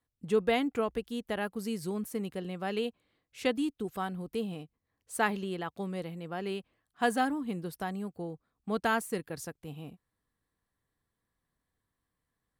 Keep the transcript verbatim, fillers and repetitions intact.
جو بین ٹراپیکی تراکزی زون سے نکلنے والے شدید طوفان ہوتے ہیں ساحلی علاقوں میں رہنے والے ہزاروں ہندوستانیوں کو متاثر کر سکتے ہیں ۔